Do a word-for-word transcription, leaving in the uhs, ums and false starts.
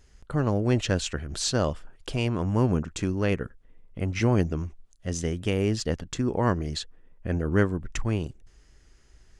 Colonel Winchester himself came a moment or two later, and joined them as they gazed at the two armies and the river between.